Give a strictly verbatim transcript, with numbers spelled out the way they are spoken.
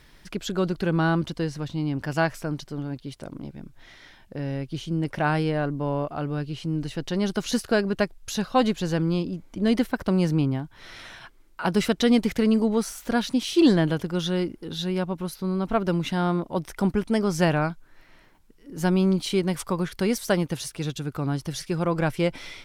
Wszystkie przygody, które mam, czy to jest właśnie, nie wiem, Kazachstan, czy to są jakieś tam, nie wiem, jakieś inne kraje albo, albo jakieś inne doświadczenie, że to wszystko jakby tak przechodzi przeze mnie i, no i de facto mnie zmienia. A doświadczenie tych treningów było strasznie silne, dlatego że, że ja po prostu no naprawdę musiałam od kompletnego zera zamienić się jednak w kogoś, kto jest w stanie te wszystkie rzeczy wykonać, te wszystkie choreografie.